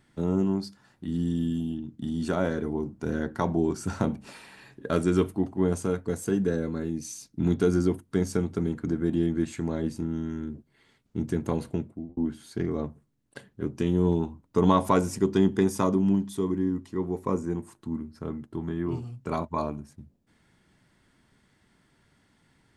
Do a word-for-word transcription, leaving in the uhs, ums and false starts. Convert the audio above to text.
anos e, e já era, eu- é, acabou, sabe? Às vezes eu fico com essa, com essa ideia, mas muitas vezes eu fico pensando também que eu deveria investir mais em, em tentar uns concursos, sei lá. Eu tenho, tô numa fase assim que eu tenho pensado muito sobre o que eu vou fazer no futuro, sabe? Tô meio Uhum. travado, assim.